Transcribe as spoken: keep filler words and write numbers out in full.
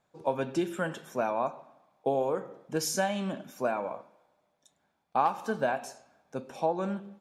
of a different flower or the same flower. After that, the pollen